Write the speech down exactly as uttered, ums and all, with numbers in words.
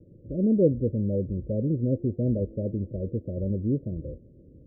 There are a number of different modes and settings, mostly found by swiping side to side on the viewfinder.